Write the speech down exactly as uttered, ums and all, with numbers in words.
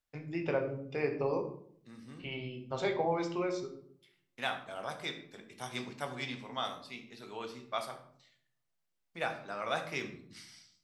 literalmente de todo. Ujú. Y no sé, ¿cómo ves tú eso? Mirá, la verdad es que te- estás bien, estás muy bien informado, sí, eso que vos decís pasa. Mirá, la verdad es que